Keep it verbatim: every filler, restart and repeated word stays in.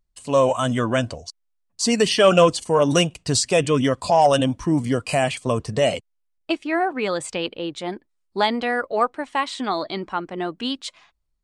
flow on your rentals. See the show notes for a link to schedule your call and improve your cash flow today. If you're a real estate agent, lender, or professional in Pompano Beach,